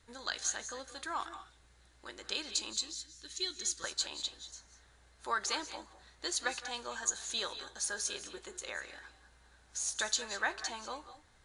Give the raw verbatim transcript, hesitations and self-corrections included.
and the life cycle of the drawing. When the data changes, the field display changes. For example, this rectangle has a field associated with its area. Stretching the rectangle